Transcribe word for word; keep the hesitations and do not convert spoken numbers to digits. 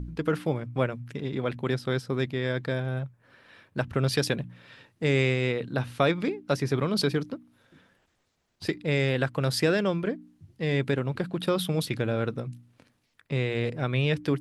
de perfume. Bueno, i- igual curioso eso de que acá las pronunciaciones. Eh, las cinco B, así se pronuncia, ¿cierto? Sí, eh, las conocía de nombre, eh, pero nunca he escuchado su música, la verdad. Eh, a mí este